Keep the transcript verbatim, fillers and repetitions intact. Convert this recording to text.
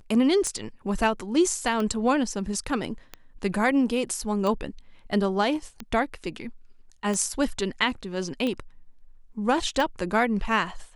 In an instant, without the least sound to warn us of his coming, the garden gate swung open, and a lithe, dark figure, as swift and active as an ape, rushed up the garden path,